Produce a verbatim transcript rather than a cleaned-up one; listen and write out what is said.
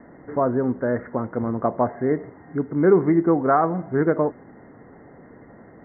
fazer um teste com a câmera no capacete, e o primeiro vídeo que eu gravo, veja o que